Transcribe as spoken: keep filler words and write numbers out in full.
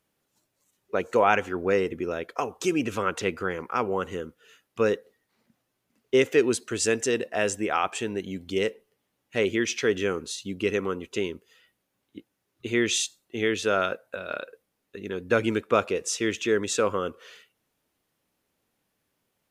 like go out of your way to be like, oh, give me Devontae Graham. I want him. But if it was presented as the option that you get, hey, here's Trey Jones, you get him on your team. Here's here's uh, uh you know Dougie McBuckets. Here's Jeremy Sohan.